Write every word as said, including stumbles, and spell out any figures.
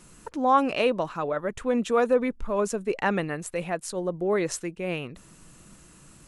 long able, however, to enjoy the repose of the eminence they had so laboriously gained.